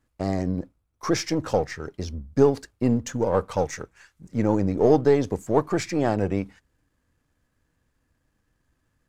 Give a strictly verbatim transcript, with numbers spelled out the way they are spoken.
And Christian culture is built into our culture. You know, in the old days, before Christianity,